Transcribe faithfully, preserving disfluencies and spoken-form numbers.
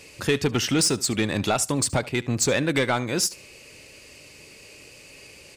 konkrete Beschlüsse zu den Entlastungspaketen zu Ende gegangen ist?